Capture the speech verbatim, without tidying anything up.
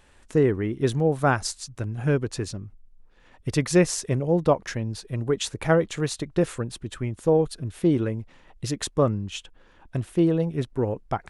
theory is more vast than Herbertism. It exists in all doctrines in which the characteristic difference between thought and feeling is expunged, and feeling is brought back